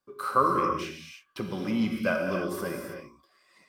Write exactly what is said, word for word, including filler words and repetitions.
courage to believe that little thing.